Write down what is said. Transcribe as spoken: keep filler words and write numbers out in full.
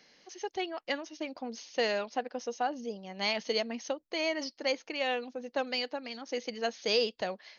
Não sei se eu tenho eu não sei se tenho condição, sabe que eu sou sozinha, né, eu seria mãe solteira de três crianças e também eu também não sei se eles aceitam,